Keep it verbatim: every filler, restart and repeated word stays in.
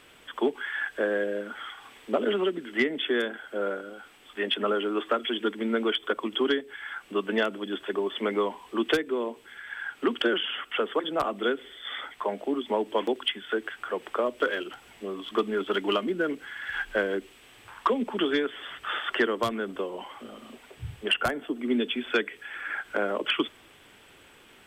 Należy zrobić zdjęcie. Zdjęcie należy dostarczyć do Gminnego Ośrodka Kultury do dnia dwudziestego ósmego lutego lub też przesłać na adres konkurs małpa bokcisek kropka p l. Zgodnie z regulaminem konkurs jest skierowany do mieszkańców gminy Cisek od szóstego